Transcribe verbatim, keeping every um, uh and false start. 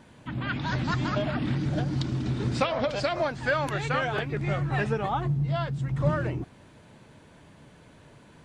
Some, someone film or something. Is it on? Yeah, it's recording.